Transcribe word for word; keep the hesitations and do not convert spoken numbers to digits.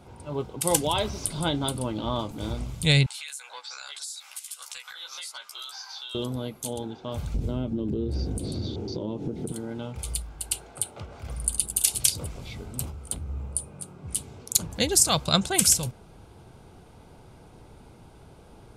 Bro, why is this guy not going up, man? Yeah, he, he doesn't go for that. Just he'll take her boost. My boost too. Like, holy fuck. Now I have no boost. It's just so awkward for me right now. It's so frustrating. I need to stop. I'm playing so